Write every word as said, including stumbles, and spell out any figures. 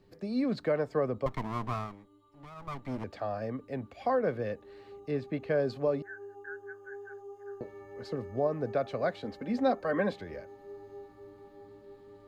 If the E U is going to throw the book at Orban, now might be the time. And part of it is because, well, you sort of won the Dutch elections, but he's not prime minister yet.